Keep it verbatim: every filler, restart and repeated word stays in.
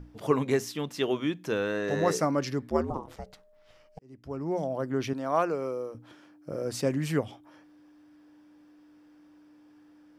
Prolongation, tir au but. Euh... Pour moi, c'est un match de poids lourd, en fait. Et les poids lourds, en règle générale, euh, euh, c'est à l'usure.